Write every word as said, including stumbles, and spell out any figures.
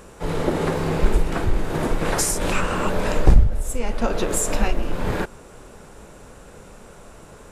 Stop. See, I told you it was tiny.